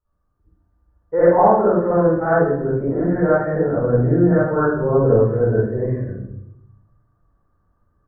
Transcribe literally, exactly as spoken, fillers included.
It also coincided with the introduction of a new network logo for the station.